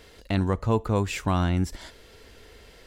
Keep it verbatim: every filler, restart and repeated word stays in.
and Rococo shrines.